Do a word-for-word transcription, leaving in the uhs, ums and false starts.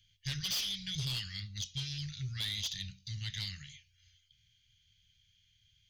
Hiroshi Nohara was born and raised in Omagari.